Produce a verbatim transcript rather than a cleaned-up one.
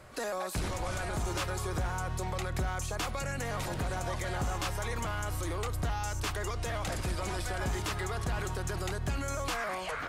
Sigo volando en ciudad en ciudad, tumbando el club, ya no paraneo, con cara de que nada va a salir más. Soy un rockstar, tú que goteo. Estoy donde yo les dije que iba a estar, ustedes donde están no lo veo.